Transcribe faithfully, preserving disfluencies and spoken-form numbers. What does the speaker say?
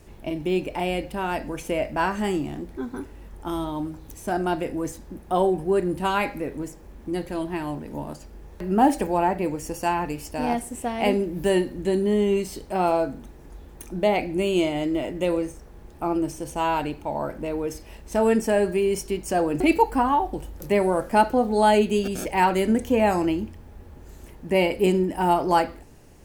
and big ad type were set by hand. Uh-huh. Um, some of it was old wooden type that was no telling how old it was. Most of what I did was society stuff. Yeah, society. And the the news uh, back then, there was on the society part, there was so and so visited so and people called. There were a couple of ladies out in the county that in uh, like